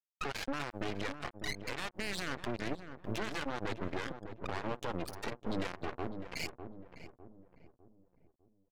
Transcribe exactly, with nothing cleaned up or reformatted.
Des gains elle a déjà imposé deux amants d'Akuga pour un montant de sept milliards d'euros.